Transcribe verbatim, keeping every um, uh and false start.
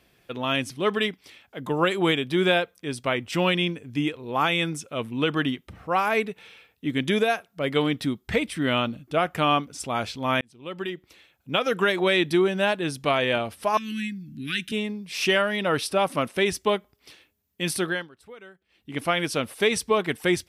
Lions of Liberty. A great way to do that is by joining the Lions of Liberty Pride. You can do that by going to patreon.com slash Lions of Liberty. Another great way of doing that is by uh, following, liking, sharing our stuff on Facebook, Instagram, or Twitter. You can find us on Facebook at Facebook.